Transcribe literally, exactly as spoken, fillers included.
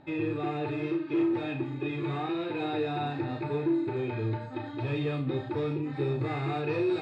వారికి తండ్రి వారాయన పుత్రులు జయము పొందు వారెల్ల